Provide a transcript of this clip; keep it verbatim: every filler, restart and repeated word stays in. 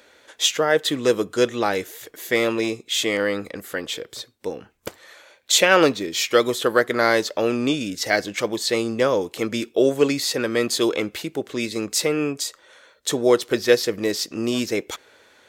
Strive to live a good life, family, sharing, and friendships. Boom. Challenges, struggles to recognize own needs, has a trouble saying no, can be overly sentimental and people-pleasing, tends towards possessiveness, needs a